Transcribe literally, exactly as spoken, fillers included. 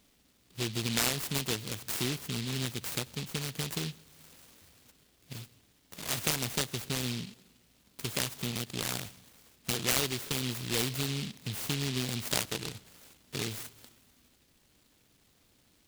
The, the announcement of, of truth and the meaning of acceptance in our country. I found myself this morning just asking, like, why? Like, why are these things raging and seemingly unstoppable? There's